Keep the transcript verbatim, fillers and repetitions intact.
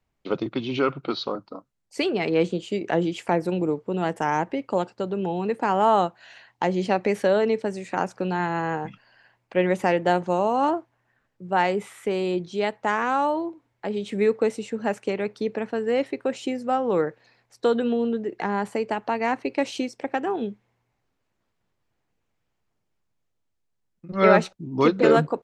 Vai ter que pedir dinheiro pro pessoal, então. Sim, aí a gente, a gente faz um grupo no WhatsApp, coloca todo mundo e fala, ó, a gente tava pensando em fazer o churrasco na, pro aniversário da avó, vai ser dia tal, a gente viu com esse churrasqueiro aqui pra fazer, ficou X valor. Se todo mundo aceitar pagar, fica X pra cada um. Eu É, acho que boa ideia. pela, co-